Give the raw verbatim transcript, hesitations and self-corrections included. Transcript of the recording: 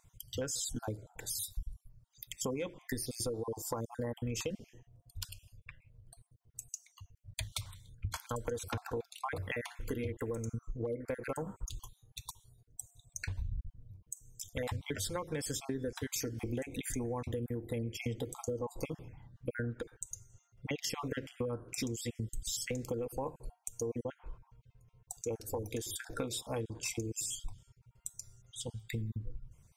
just like this. So yep, this is our final animation. Now press Control I and create one white background. And it's not necessary that it should be black. If you want, then you can change the color of them, but make sure that you are choosing same color for everyone. Well, for these circles I'll choose something